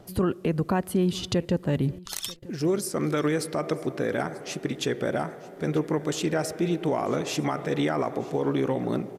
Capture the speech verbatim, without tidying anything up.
Ministrul Educației și Cercetării. Jur să-mi dăruiesc toată puterea și priceperea pentru propășirea spirituală și materială a poporului român,